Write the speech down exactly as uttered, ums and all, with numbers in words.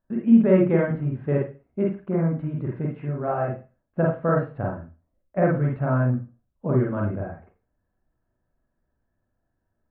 The eBay Guarantee Fit, it's guaranteed to fit your ride the first time, every time, or your money back.